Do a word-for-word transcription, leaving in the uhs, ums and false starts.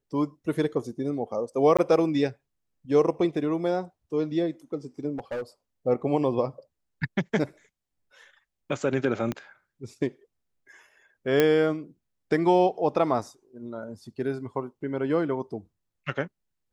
Tú prefieres calcetines mojados. Te voy a retar un día. Yo ropa interior húmeda todo el día y tú calcetines mojados. A ver cómo nos va. Va a estar interesante. Sí. Eh, tengo otra más. La, si quieres, mejor primero yo y luego tú. Ok.